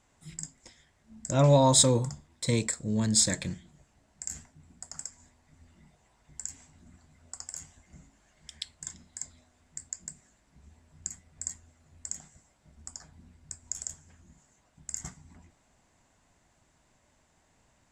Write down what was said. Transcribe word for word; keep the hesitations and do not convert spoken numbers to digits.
That will also take one second.